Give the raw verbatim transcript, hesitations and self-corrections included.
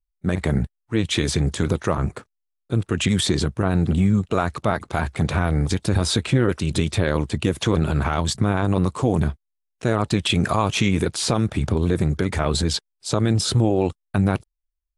Megan reaches into the trunk and produces a brand new black backpack and hands it to her security detail to give to an unhoused man on the corner. They are teaching Archie that some people live in big houses, some in small, and that